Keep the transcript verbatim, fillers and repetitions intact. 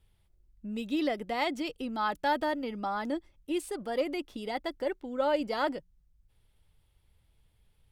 मिगी लगदा ऐ जे इमारता दा निर्माण इस ब'रे दे खीरै तक्कर पूरा होई जाह्ग।